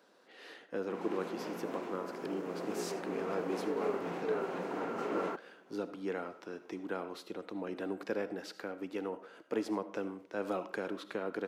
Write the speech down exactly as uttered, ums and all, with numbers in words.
z roku dva tisíce patnáct, který vlastně skvěle vizuálně teda zabírá ty události na tom Majdanu, které dneska viděno prismatem té velké ruské agrese